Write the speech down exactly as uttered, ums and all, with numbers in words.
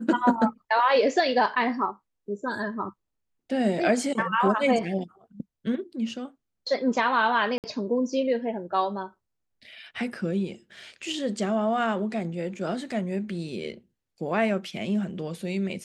啊，夹娃娃也算一个爱好，也算爱好。对，而且国内夹娃娃，嗯，你说，是你夹娃娃那个成功几率会很高吗？还可以，就是夹娃娃，我感觉主要是感觉比国外要便宜很多，所以每次